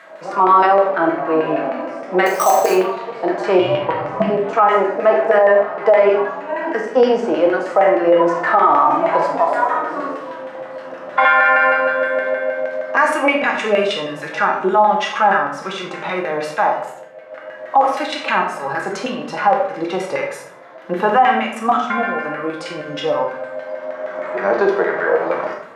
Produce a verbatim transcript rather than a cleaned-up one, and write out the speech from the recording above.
Smile and we make coffee and tea and try and make the day as easy and as friendly and as calm as possible. As the repatriations attract large crowds wishing to pay their respects, Oxfordshire Council has a team to help with logistics, and for them it's much more than a routine job. Yeah, it does bring a real element.